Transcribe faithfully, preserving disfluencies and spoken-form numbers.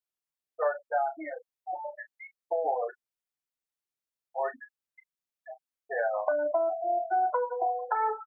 starts down here. Chord, or just yeah.